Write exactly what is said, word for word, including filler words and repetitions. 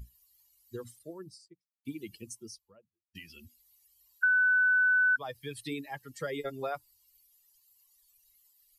They're four and sixteen against the spread this season. By fifteen after Trae Young left.